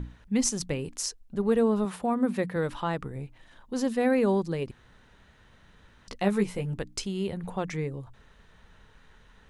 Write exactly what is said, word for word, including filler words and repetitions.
Missus Bates, the widow of a former vicar of Highbury, was a very old lady. Everything but tea and quadrille.